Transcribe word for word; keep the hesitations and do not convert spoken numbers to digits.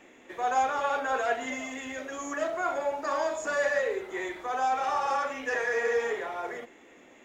Nous les ferons danser,